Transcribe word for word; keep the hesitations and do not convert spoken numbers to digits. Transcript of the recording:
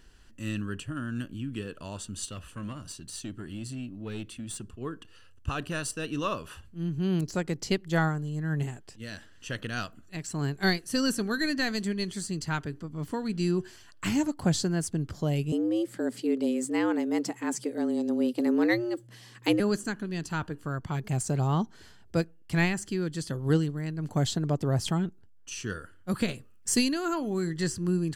In return, you get awesome stuff from us. It's super easy way to support the podcast that you love. Mm-hmm. It's like a tip jar on the internet. Yeah, check it out. Excellent. All right, so listen, we're going to dive into an interesting topic, but before we do, I have a question that's been plaguing me for a few days now, and I meant to ask you earlier in the week, and I'm wondering if, I know it's not going to be a topic for our podcast at all, but can I ask you just a really random question about the restaurant? Sure. Okay. So you know how we're just moving